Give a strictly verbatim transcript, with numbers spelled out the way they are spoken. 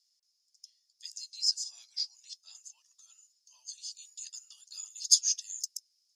Wenn Sie diese Frage schon nicht beantworten können, brauche ich Ihnen die andere gar nicht zu stellen.